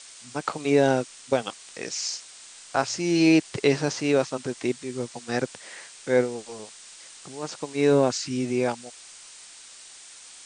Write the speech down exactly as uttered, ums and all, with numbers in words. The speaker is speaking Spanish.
Una comida, bueno, es así, es así bastante típico de comer, pero ¿cómo has comido así, digamos?